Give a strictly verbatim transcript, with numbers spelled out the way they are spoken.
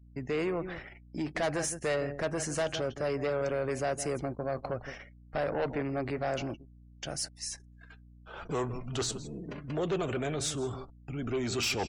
ideju i kada ste, kada se začela ta ideja o realizaciji jednog ovako pa obimnog i važnog časopisa? Da su, Moderna vremena su prvi broj izašao